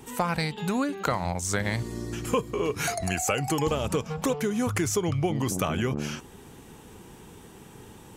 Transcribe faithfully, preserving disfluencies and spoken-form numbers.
fare due cose. Oh, oh, mi sento onorato, proprio io che sono un buon gustaio.